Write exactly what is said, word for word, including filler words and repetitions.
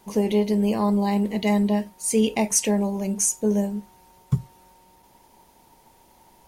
Included in the online addenda, see external links below.